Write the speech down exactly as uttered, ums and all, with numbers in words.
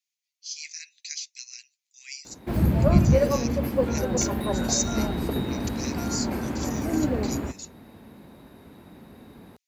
Hufen call bilen oedd